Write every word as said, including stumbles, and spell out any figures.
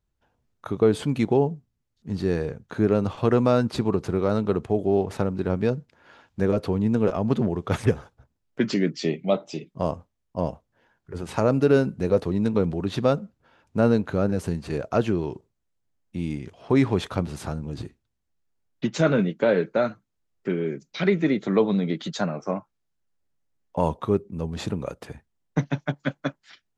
그걸 숨기고 이제 그런 허름한 집으로 들어가는 걸 보고 사람들이 하면 내가 돈 있는 걸 아무도 모를 거 아니야. 그치, 그치. 맞지. 어, 어. 그래서 사람들은 내가 돈 있는 걸 모르지만 나는 그 안에서 이제 아주 이 호의호식하면서 사는 거지. 귀찮으니까 일단 그 파리들이 둘러붙는 게 귀찮아서. 어, 그것 너무 싫은 것 같아.